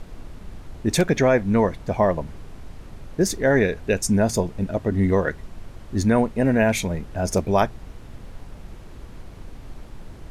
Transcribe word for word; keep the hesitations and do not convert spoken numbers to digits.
They took a drive north to Harlem. This area that's nestled in Upper New York is known internationally as the Black